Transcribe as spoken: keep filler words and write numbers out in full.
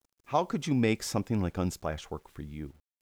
how could you make something like Unsplash work for you?